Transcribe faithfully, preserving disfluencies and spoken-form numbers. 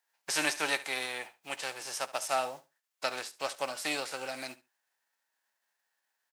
Es una historia que muchas veces ha pasado, tal vez tú has conocido seguramente.